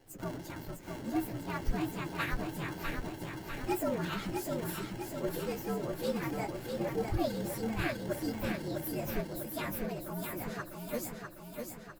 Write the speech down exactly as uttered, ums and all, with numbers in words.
之后我想说，你为什么要突然这样打我这样打我这样打我？但是我还很生气，我觉得说我非常的非常的佩服心大，我自己大也是说我是这样说的，是这样的好，就是好，就是好。